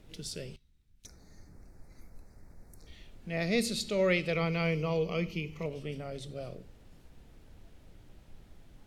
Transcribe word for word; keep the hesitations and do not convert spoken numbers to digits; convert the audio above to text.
to see. Now, here's a story that I know Noel Oakey probably knows well.